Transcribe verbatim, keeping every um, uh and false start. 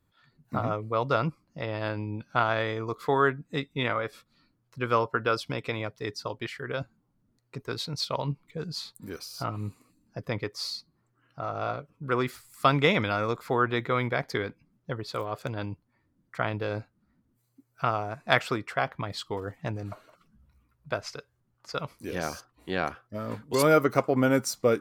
Mm-hmm. Uh, well done. And I look forward, you know, if the developer does make any updates, I'll be sure to get those installed because yes. um, I think it's a really fun game and I look forward to going back to it every so often and trying to uh, actually track my score and then best it. So yes. yeah, yeah. Uh, we only have a couple minutes, but